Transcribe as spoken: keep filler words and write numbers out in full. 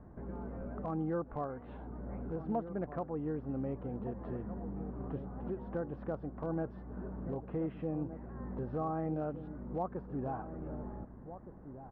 on your part. This must have been a couple of years in the making to, to, to start discussing permits, location, design. Uh, just walk us through that. Walk us through that.